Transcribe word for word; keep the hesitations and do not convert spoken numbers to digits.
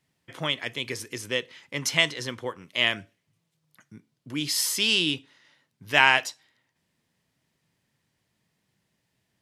point, I think, is is that intent is important. And we see that